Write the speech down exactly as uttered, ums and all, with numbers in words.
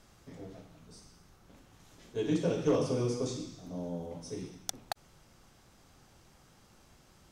多かったんです。で、できたら今日はそれを少しあの整理